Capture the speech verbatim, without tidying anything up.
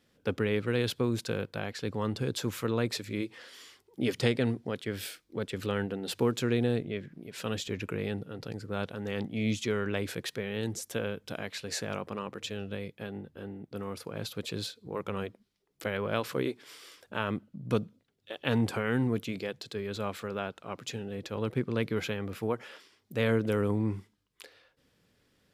the bravery, I suppose, to, to actually go into it. So for the likes of you, you've taken what you've what you've learned in the sports arena, you've you've finished your degree and, and things like that, and then used your life experience to to actually set up an opportunity in, in the Northwest, which is working out very well for you. Um, but in turn, what you get to do is offer that opportunity to other people, like you were saying before. They're their own